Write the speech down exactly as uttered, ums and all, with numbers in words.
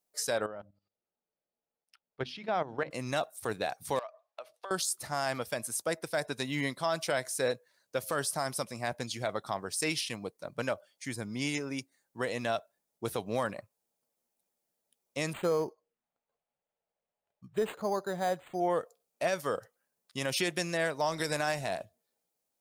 et cetera. But she got written up for that, for a first-time offense, despite the fact that the union contract said the first time something happens, you have a conversation with them. But no, she was immediately written up with a warning. And so this coworker had forever, you know, she had been there longer than I had.